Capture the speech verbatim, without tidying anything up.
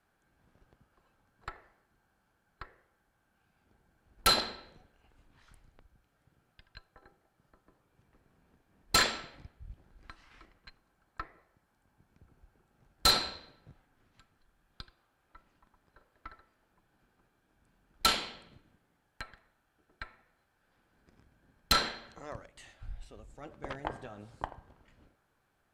All right, so the front bearing's done.